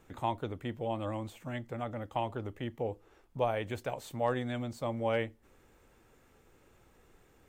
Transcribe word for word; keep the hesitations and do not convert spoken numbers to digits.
conquer the people on their own strength. They're not going to conquer the people by just outsmarting them in some way.